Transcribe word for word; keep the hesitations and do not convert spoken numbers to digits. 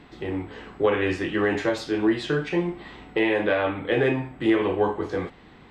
in what it is that you're interested in researching, and um, and then being able to work with them.